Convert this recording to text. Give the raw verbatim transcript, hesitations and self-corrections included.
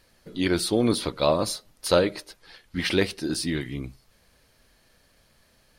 ihres Sohnes vergaß, zeigt, wie schlecht es ihr ging.